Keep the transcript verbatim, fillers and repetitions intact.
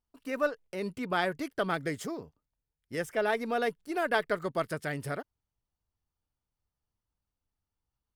केवल एन्टिबायोटिक त माग्दैछु! यसका लागि मलाई किन डाक्टरको पर्चा चाहिन्छ र?